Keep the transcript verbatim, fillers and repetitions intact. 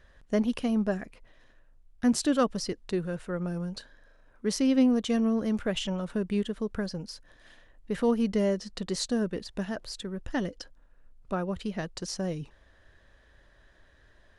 Then he came back, and stood opposite to her for a moment, receiving the general impression of her beautiful presence, before he dared to disturb it, perhaps to repel it, by what he had to say.